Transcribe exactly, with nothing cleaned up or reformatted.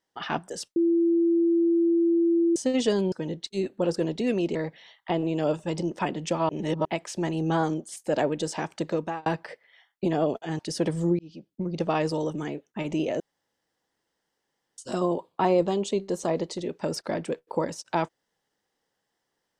have this decision going to do what I was going to do immediately, and you know, if I didn't find a job in X many months, that I would just have to go back, you know, and to sort of re redevise all of my ideas. So I eventually decided to do a postgraduate course after